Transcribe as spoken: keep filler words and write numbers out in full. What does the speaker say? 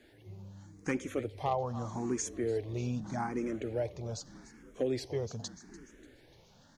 Thank you for the power in your Holy Spirit, lead, guiding, and directing us. Holy Spirit, continue.